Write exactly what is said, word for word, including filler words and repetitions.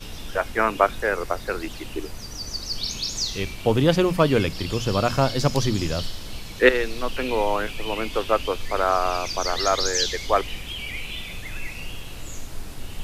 creación va a ser, va a ser difícil. Eh, ¿Podría ser un fallo eléctrico? ¿Se baraja esa posibilidad? Eh, no tengo en estos momentos datos para, para hablar de, de cuál